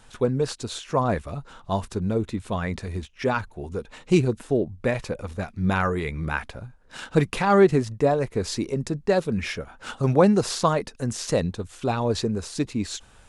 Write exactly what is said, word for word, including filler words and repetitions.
When Mister Stryver, after notifying to his jackal that he had thought better of that marrying matter, had carried his delicacy into Devonshire, and when the sight and scent of flowers in the city